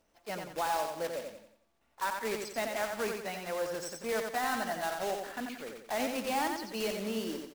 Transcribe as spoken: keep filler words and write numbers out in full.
in wild living. After he had spent everything, there was a severe famine in that whole country, and he began to be in need